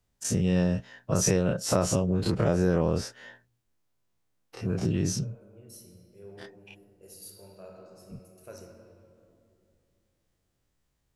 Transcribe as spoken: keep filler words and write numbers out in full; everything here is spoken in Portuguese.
Sim, é uma sensação muito prazerosa. Tem muito disso. Pra mim, assim, eu, esses contatos, assim, fazia.